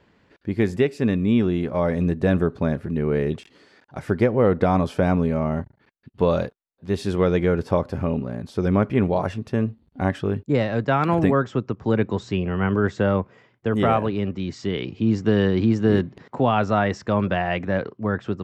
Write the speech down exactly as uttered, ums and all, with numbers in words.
because Dixon and Neely are in the Denver plant for New Age. I forget where O'Donnell's family are, but this is where they go to talk to Homeland. So they might be in Washington, actually. Yeah, O'Donnell think... works with the political scene, remember? So they're yeah. probably in D C. He's the he's the quasi scumbag that works with the